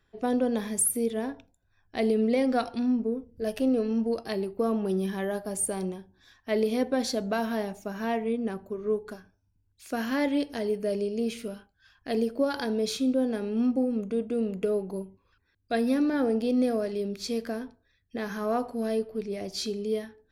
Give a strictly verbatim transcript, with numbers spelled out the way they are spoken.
Alipandwa na hasira, alimlenga mbu, lakini mbu alikuwa mwenye haraka sana. Alihepa shabaha ya fahari na kuruka. Fahari alidhalilishwa. Alikuwa ameshindwa na mbu mdudu mdogo. Wanyama wengine walimcheka na hawakuwahi kuliachilia.